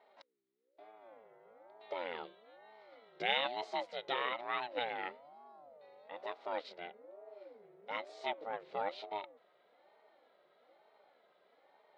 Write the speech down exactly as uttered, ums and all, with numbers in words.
Damn. Damn, your sister died right there. That's unfortunate. That's super unfortunate.